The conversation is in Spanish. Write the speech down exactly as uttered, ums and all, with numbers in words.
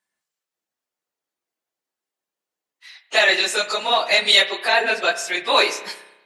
Claro, ellos son como en mi época los Backstreet Boys.